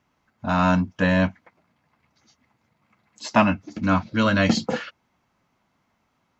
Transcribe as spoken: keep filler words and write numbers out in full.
and uh, stunning. No, really nice.